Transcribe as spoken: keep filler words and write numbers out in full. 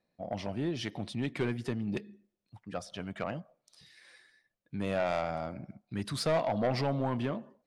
en janvier, j'ai continué que la vitamine D. Donc, c'est déjà mieux que rien. Mais, euh, mais tout ça en mangeant moins bien